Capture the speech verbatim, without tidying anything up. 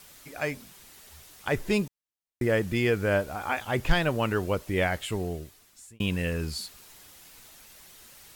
I I think the idea that I, I kind of wonder what the actual scene is